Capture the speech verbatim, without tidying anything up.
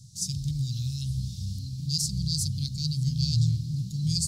se aprimorar. Nossa mudança para cá, na verdade, no começo